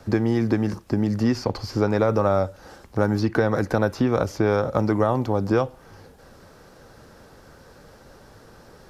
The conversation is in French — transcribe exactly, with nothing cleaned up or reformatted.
deux mille, deux mille, deux mille dix, entre ces années-là, dans la, dans la musique quand même alternative, assez underground, on va dire.